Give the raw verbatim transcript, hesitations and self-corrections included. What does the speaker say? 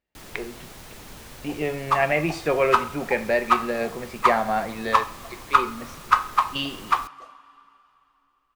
Di, um, hai mai visto quello di Zuckerberg, il, come si chiama, il, il film? I,